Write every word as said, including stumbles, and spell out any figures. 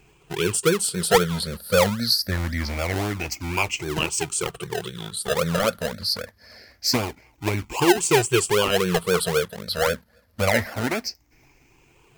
eight states, instead of using thugs, they would use another word that's much less acceptable to use that I'm not going to say. So, when Poe says this line in The Force Awakens, right, when I heard it,